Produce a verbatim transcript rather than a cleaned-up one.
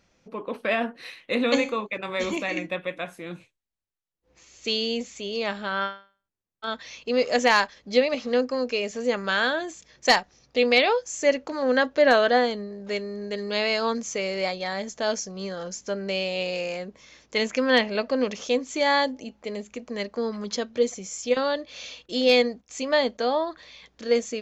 un poco fea. Es lo único que no me gusta de la interpretación. Sí, sí, ajá. Y me- o sea, yo me imagino como que esas llamadas, o sea, primero ser como una operadora de- de- del nueve once de allá de Estados Unidos, donde tienes que manejarlo con urgencia y tienes que tener como mucha precisión y encima de todo